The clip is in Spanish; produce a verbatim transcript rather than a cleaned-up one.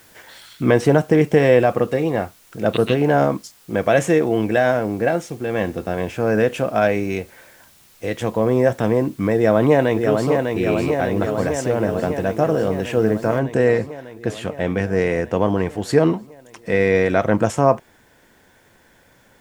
Mencionaste, viste, la proteína. La proteína me parece un gran, un gran suplemento también. Yo, de hecho, hay, he hecho comidas también media mañana Media incluso mañana, media y mañana, algunas media mañana, colaciones media durante mañana, la media tarde donde mañana, yo media mañana, media directamente, mañana, qué sé yo, en vez de tomarme una infusión, eh, la reemplazaba